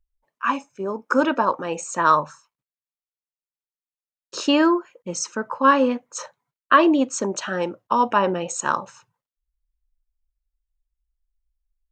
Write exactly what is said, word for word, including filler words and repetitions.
I feel good about myself. Q is for quiet. I need some time all by myself.